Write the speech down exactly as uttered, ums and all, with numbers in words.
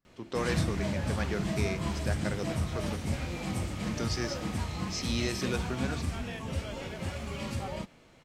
tutores o de gente mayor que está a cargo de nosotros. Entonces, si desde los primeros